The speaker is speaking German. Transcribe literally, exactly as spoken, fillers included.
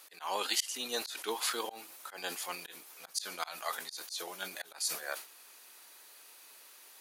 Genaue Richtlinien zur Durchführung können von den nationalen Organisationen erlassen werden.